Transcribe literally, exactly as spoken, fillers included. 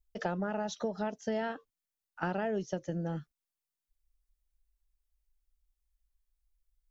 Hamar asko jartzea arraro izaten da.